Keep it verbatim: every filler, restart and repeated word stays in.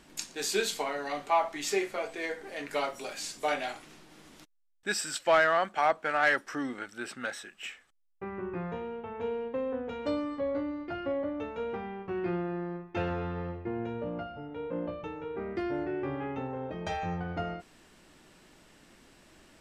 This is Fire on Pop. Be safe out there, and God bless. Bye now. This is Fire on Pop, and I approve of this message.